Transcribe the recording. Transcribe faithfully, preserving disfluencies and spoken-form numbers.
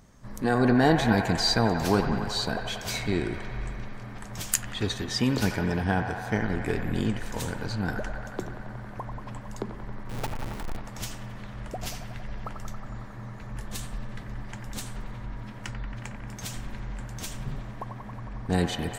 Now, I would imagine I can sell wood and such, too. It's just, it seems like I'm gonna have a fairly good need for it, doesn't it? Imagine if